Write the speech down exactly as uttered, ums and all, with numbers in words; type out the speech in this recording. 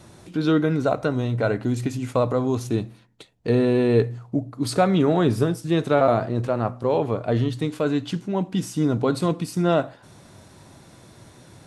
Precisa organizar também, cara, que eu esqueci de falar pra você. É, o- os caminhões, antes de entrar, entrar na prova, a gente tem que fazer tipo uma piscina. Pode ser uma piscina